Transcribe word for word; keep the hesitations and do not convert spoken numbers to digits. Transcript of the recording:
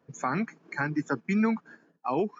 Empfang kann die Verbindung auch